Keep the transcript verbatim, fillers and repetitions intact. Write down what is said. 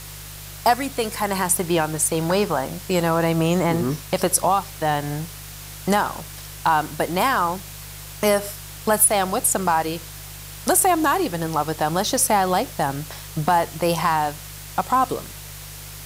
everything kind of has to be on the same wavelength, you know what I mean? And mm-hmm. if it's off, then no. Um, but now, if, let's say I'm with somebody, let's say I'm not even in love with them, let's just say I like them, but they have a problem.